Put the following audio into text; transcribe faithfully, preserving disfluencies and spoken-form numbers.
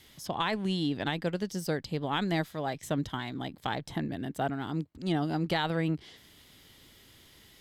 So I leave and I go to the dessert table. I'm there for like some time, like five, ten minutes. I don't know. I'm, you know, I'm gathering